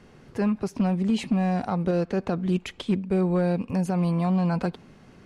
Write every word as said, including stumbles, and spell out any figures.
W tym postanowiliśmy, aby te tabliczki były zamienione na takie